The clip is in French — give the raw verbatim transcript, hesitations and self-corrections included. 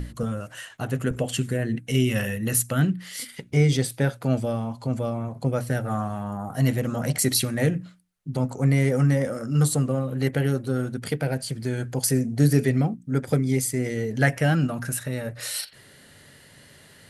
euh, avec le Portugal et euh, l'Espagne. Et j'espère qu'on va, qu'on va, qu'on va faire un, un événement exceptionnel. Donc, on est, on est, euh, nous sommes dans les périodes de, de préparatifs de, pour ces deux événements. Le premier, c'est la CAN, donc ce serait